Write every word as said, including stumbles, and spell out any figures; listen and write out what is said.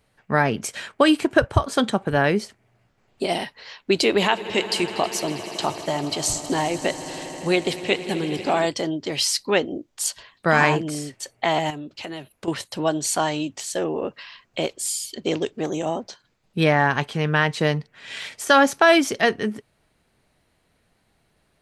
Right. Well, you could put pots on top of those. Yeah, we do. We have put two pots on top of them just now, but where they've put them in the garden, they're squint, right, and um, kind of both to one side, so it's they look really odd. Yeah, I can imagine. So I suppose uh,